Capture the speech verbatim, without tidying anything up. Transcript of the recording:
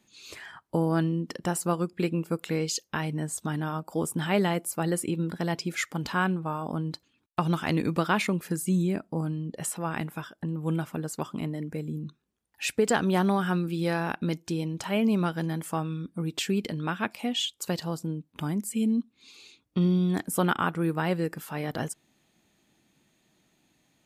Und das war rückblickend wirklich eines meiner großen Highlights, weil es eben relativ spontan war und auch noch eine Überraschung für sie. Und es war einfach ein wundervolles Wochenende in Berlin. Später im Januar haben wir mit den Teilnehmerinnen vom Retreat in Marrakesch zwanzig neunzehn so eine Art Revival gefeiert. Also